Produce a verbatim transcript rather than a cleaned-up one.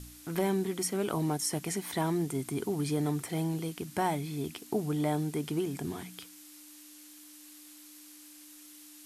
Vem brydde sig väl om att söka sig fram dit i ogenomtränglig, bergig, oländig vildmark?